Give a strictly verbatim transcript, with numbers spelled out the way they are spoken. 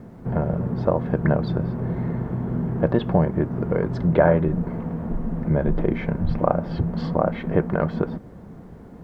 uh, self-hypnosis. At this point, it's, it's guided meditation slash, slash hypnosis.